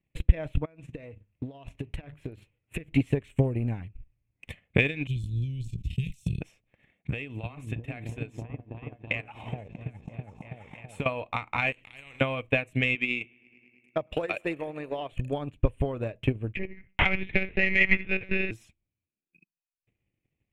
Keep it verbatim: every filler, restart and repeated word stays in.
this past Wednesday lost to Texas fifty-six forty-nine. They didn't just lose to Texas. They lost to Texas at home. So I, I, I don't know if that's maybe a place uh, they've only lost once before that to Virginia. I was just going to say maybe this is